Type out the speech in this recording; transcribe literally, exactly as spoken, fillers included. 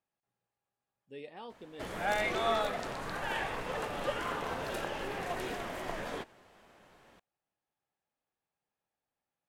The Alchemist. Hang on.